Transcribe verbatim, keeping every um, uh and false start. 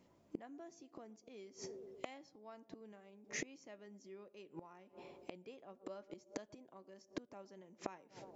Number sequence is S one two nine three seven zero eight Y and date of birth is thirteen August two thousand five.